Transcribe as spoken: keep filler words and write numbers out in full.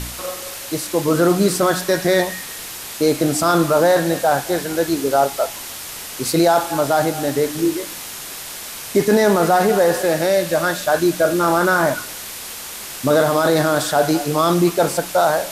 इसको बुजुर्गी समझते थे कि एक इंसान बग़ैर निकाह के ज़िंदगी गुजारता था। इसलिए आप मज़ाहिब में देख लीजिए, कितने मज़ाहिब ऐसे हैं जहाँ शादी करना मना है, मगर हमारे यहाँ शादी इमाम भी कर सकता है,